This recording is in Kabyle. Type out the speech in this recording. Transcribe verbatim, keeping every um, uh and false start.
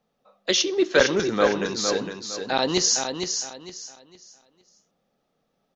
Acimi feren udmawen-nsen? Ɛni s